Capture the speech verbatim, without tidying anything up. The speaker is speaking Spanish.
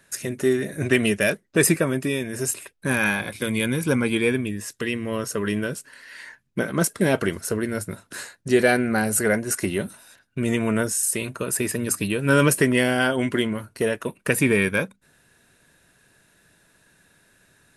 gente de mi edad. Básicamente en esas ah, reuniones, la mayoría de mis primos, sobrinos, bueno, más que nada primos, sobrinos no, ya eran más grandes que yo, mínimo unos cinco o seis años que yo. Nada más tenía un primo que era co- casi de edad.